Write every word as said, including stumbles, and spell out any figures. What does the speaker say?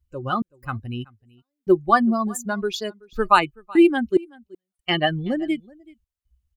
The Wellness Company, the One Wellness membership, provide free monthly and unlimited